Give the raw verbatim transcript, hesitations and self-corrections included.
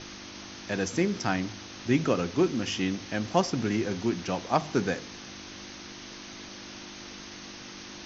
At the same time, they got a good machine and possibly a good job after that.